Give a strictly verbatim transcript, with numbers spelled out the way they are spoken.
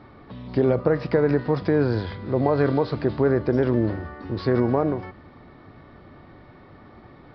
Que la práctica del deporte es lo más hermoso que puede tener un, un ser humano.